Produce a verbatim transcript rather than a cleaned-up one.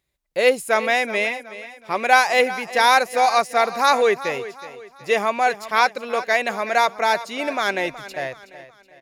एहि समयमे हमरा एहि विचारसँ असरधा होइत अछि जे हमर छात्र लोकनि हमरा प्राचीन मानैत छथि।